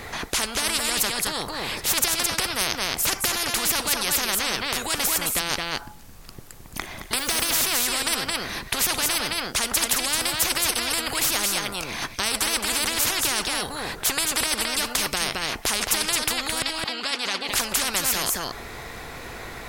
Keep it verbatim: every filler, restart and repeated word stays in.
반달이 이어졌고 시장은 끝내 삭감한 도서관 예산안을 복원했습니다. 린다리 시의원은 도서관은 단지 좋아하는 책을 읽는 곳이 아닌 아이들의 미래를 설계하고 주민들의 능력 개발, 발전을 도모하는 공간이라고 강조하면서